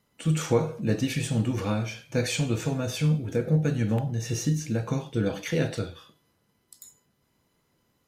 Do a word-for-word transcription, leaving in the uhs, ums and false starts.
Toutefois, la diffusion d'ouvrages, d'actions de formation ou d'accompagnement nécessite l'accord de leur créateur.